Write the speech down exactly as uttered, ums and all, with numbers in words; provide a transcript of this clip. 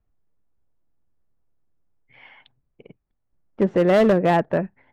Yo soy la de los gatos.